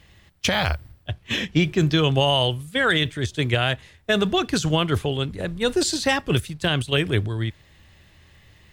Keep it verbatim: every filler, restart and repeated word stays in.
chat. He can do them all. Very interesting guy. And the book is wonderful. And, you know, this has happened a few times lately where we